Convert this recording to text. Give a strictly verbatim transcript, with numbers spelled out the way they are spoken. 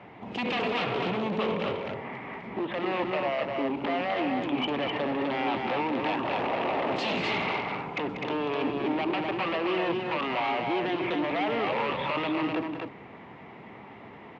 ¿Qué tal, Juan? ¿Cómo importa? Un saludo para tu invitada y quisiera hacerle una pregunta. Sí, sí. Este, ¿la mata por la vida es por la vida en general o solamente